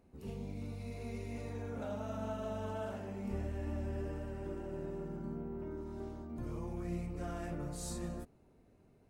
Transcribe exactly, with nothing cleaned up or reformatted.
Here I am, knowing I'm a sinner.